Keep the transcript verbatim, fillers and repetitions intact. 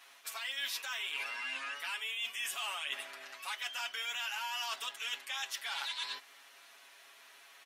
Fejüstáim, coming in this hide. Fekete bőrrel állatot, öt kácska.